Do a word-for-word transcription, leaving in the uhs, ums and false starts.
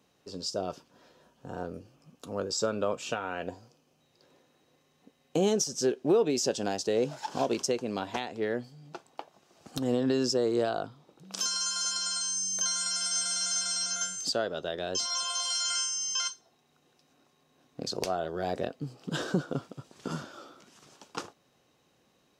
and stuff um, where the sun don't shine. And since it will be such a nice day, I'll be taking my hat here, and it is a uh, sorry about that, guys. Makes a lot of racket.